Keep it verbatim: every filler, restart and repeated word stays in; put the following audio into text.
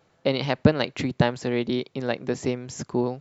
and it happened like three times already in like the same school